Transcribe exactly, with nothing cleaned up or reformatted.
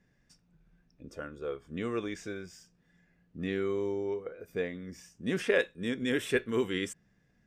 in terms of new releases, new things, new shit, new new shit movies.